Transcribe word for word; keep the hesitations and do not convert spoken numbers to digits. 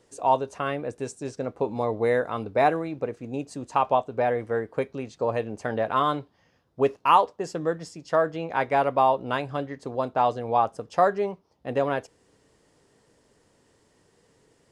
all the time, as this is going to put more wear on the battery. But if you need to top off the battery very quickly, just go ahead and turn that on. Without this emergency charging, I got about nine hundred to one thousand watts of charging. And then when I